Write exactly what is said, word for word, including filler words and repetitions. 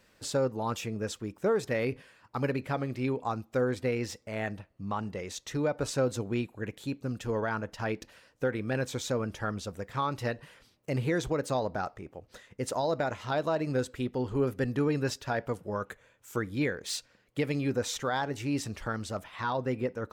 So launching this week, Thursday, I'm going to be coming to you on Thursdays and Mondays. Two episodes a week. We're going to keep them to around a tight thirty minutes or so in terms of the content. And here's what it's all about, people. It's all about highlighting those people who have been doing this type of work for years, giving you the strategies in terms of how they get their